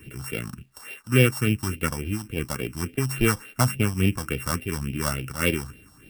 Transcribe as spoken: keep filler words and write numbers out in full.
Для оценки здоровья препарат действия основные показатели индивидуального